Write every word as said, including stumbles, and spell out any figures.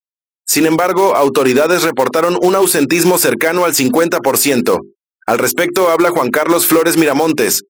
Sin embargo, autoridades reportaron un ausentismo cercano al cincuenta por ciento. Al respecto habla Juan Carlos Flores Miramontes,